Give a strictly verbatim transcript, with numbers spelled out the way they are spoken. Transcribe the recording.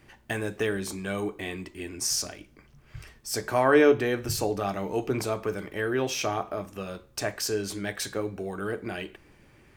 and that there is no end in sight. Sicario Day of the Soldado opens up with an aerial shot of the Texas-Mexico border at night.